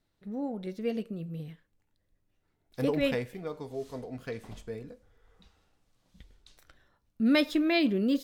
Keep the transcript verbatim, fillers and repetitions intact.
Woe, dit wil ik niet meer. En de ik omgeving, weet... welke rol kan de omgeving spelen? Met je meedoen. Niet